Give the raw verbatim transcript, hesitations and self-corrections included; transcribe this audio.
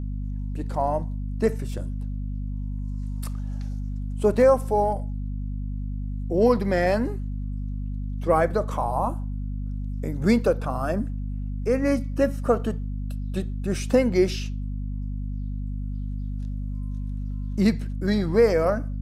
become deficient. So therefore, old man drive the car in winter time. It is difficult to d distinguish if we wear